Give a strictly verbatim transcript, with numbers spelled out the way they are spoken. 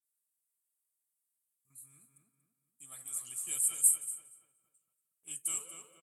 Uh-huh. Imágenes religiosas. ¿Y tú?